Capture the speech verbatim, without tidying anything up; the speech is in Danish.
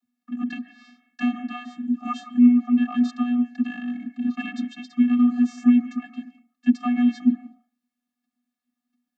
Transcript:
Og det fylder også lige ham der Einstein, det der relativt sidste, vi der frame tracking. Det trænger ligesom